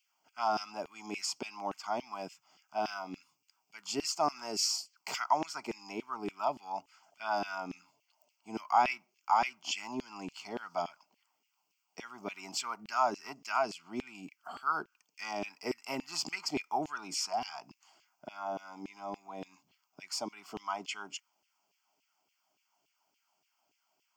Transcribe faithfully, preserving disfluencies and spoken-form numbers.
um, that we may spend more time with. Um, but just on this almost like a neighborly level, um, you know, I I genuinely care about everybody, and so it does it does really hurt, and it and it just makes me overly sad. Um, you know, when like somebody from my church